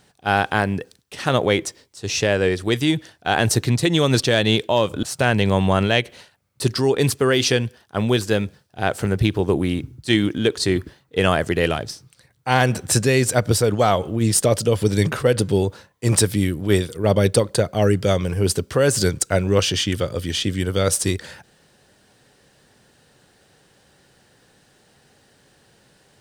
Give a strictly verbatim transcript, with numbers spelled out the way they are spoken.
uh, and cannot wait to share those with you uh, and to continue on this journey of standing on one leg, to draw inspiration and wisdom uh, from the people that we do look to in our everyday lives. And today's episode, wow, we started off with an incredible interview with Rabbi Doctor Ari Berman, who is the president and Rosh Yeshiva of Yeshiva University.